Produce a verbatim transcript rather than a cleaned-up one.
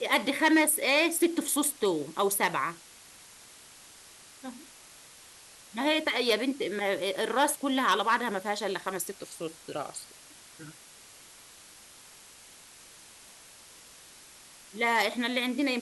قد خمس ايه ست فصوص توم او سبعة. ما هي تق- يا بنت ما الراس كلها على بعضها ما فيهاش الا خمس ست فصوص راس. لا احنا اللي عندنا